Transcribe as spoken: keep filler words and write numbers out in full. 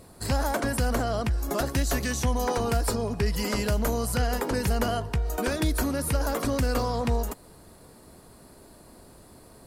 خط بزنم وقتشه که شمارتو بگیرم و زنگ بزنم، نمیتونه سر کنه رامو